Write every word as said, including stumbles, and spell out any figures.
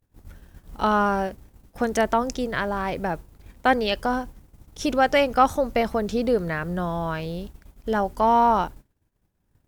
เอ่อควรจะต้องกินอะไรแบบตอนนี้ก็คิดว่าตัวเองก็คงเป็นคนที่ดื่มน้ำน้อยแล้วก็